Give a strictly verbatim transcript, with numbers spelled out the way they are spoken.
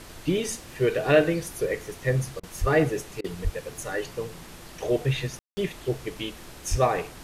Dies führte allerdings zur Existenz von zwei Systemen mit der Bezeichnung "Tropisches Tiefdruckgebiet zwei".